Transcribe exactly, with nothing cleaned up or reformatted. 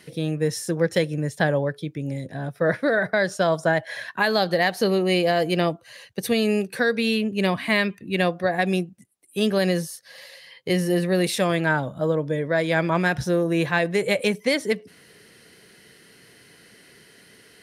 taking this we're taking this title, we're keeping it uh for, for ourselves. I I loved it, absolutely. Uh you know, between Kirby, you know, Hemp, you know, I mean, England is is is really showing out a little bit, right? Yeah, I'm I'm absolutely high. If this if